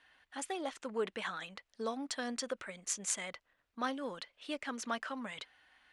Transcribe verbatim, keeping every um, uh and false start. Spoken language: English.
As they left the wood behind, Long turned to the prince and said, "My lord, here comes my comrade."